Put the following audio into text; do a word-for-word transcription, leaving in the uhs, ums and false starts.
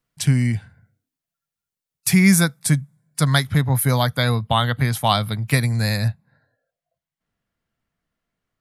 to tease it to to make people feel like they were buying a P S five and getting their